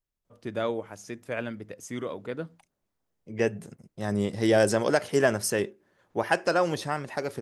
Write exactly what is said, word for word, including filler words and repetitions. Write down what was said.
جربت ده وحسيت فعلا بتأثيره او كده؟ جدا. يعني هي زي ما اقول لك حيلة نفسية. وحتى لو مش هعمل حاجة في